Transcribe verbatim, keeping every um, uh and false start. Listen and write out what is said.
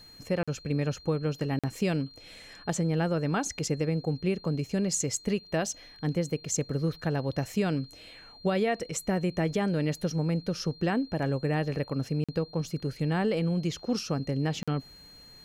a los primeros pueblos de la nación. Ha señalado además que se deben cumplir condiciones estrictas antes de que se produzca la votación. Wyatt está detallando en estos momentos su plan para lograr el reconocimiento constitucional en un discurso ante el National